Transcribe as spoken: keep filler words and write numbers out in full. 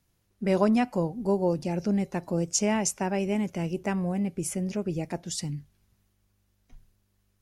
Begoñako gogo jardunetako etxea eztabaiden eta egitamuen epizentro bilakatu zen.